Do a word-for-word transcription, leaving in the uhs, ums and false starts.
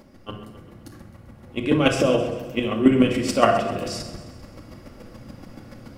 and give myself, you know, a rudimentary start to this.